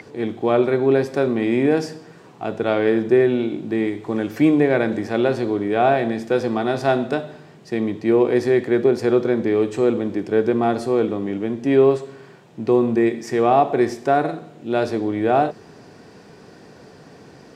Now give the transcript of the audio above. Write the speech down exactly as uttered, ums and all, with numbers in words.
el cual regula estas medidas a través del, de, con el fin de garantizar la seguridad en esta Semana Santa. Se emitió ese decreto del cero treinta y ocho del veintitrés de marzo del dos mil veintidós, donde se va a prestar la seguridad